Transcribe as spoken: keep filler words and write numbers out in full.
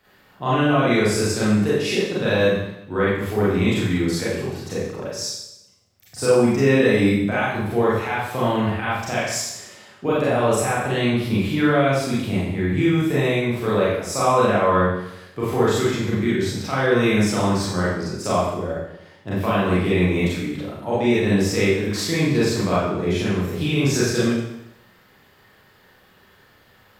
on an audio system that shit the bed right before the interview was scheduled to take place. So we did a back and forth, half phone, half text, what the hell is happening, can you hear us, we can't hear you thing for like a solid hour before switching computers entirely, installing some requisite software, and finally getting the interview done, albeit in a state of extreme discombobulation with the heating system